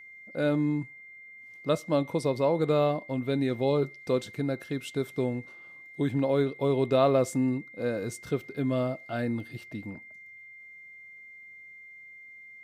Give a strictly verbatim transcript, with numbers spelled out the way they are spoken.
Ähm, lasst mal einen Kuss aufs Auge da und wenn ihr wollt, Deutsche Kinderkrebsstiftung, ruhig einen Euro dalassen. Äh, es trifft immer einen richtigen.